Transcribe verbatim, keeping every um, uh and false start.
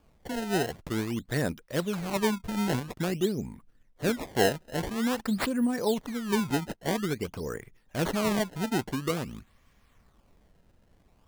For to repent ever having pronounced my doom. Henceforth I shall not consider my oath of allegiance obligatory, as I have hitherto done.